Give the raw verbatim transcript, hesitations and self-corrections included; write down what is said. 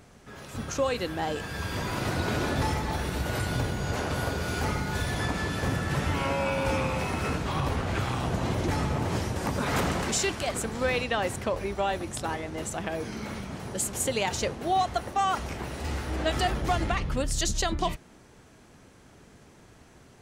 From Croydon, mate. We should get some really nice Cockney rhyming slang in this, I hope. There's some silly ass shit. What the fuck? No, don't run backwards, just jump off.